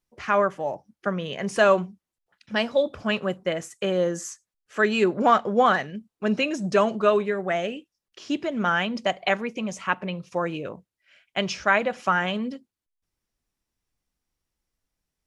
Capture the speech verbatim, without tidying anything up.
powerful for me. And so my whole point with this is for you, one, one, when things don't go your way, keep in mind that everything is happening for you, and try to find